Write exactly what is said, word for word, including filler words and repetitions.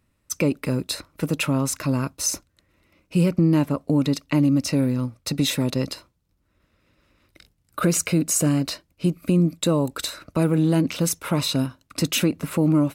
Scapegoat for the trial's collapse. He had never ordered any material to be shredded. Chris Coote said he'd been dogged by relentless pressure to treat the former